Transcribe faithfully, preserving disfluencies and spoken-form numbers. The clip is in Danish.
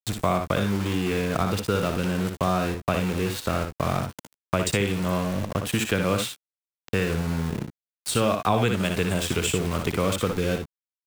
fra, fra alle mulige øh, andre steder, der er blandt andet fra, fra M L S, der er fra, fra Italien og, og Tyskland også. Øhm, så afventer man den her situation, og det kan også godt være, at